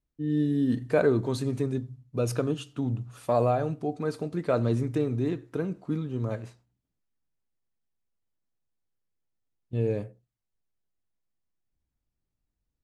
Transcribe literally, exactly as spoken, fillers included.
E, cara, eu consigo entender basicamente tudo. Falar é um pouco mais complicado, mas entender, tranquilo demais. É.